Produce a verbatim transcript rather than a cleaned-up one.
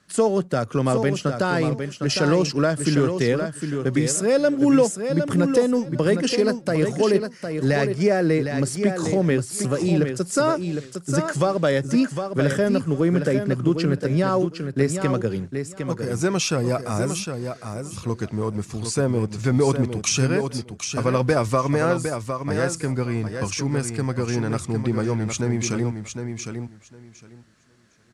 צור אותה, כלומר בין שנתיים לשלוש, אולי אפילו יותר, ובישראל אמרו לא, מבחינתנו, ברגע שיהיה לה את היכולת להגיע למספיק חומר צבאי לפצצה, זה כבר בעייתי, ולכן אנחנו רואים את ההתנגדות של נתניהו להסכם הגרעין. אוקיי, אז זה מה שהיה אז, מחלוקת מאוד מפורסמת ומאוד מתוקשרת, אבל הרבה עבר מאז, היה הסכם גרעין, פרשו מהסכם הגרעין, אנחנו עומדים היום עם שני ממשלים,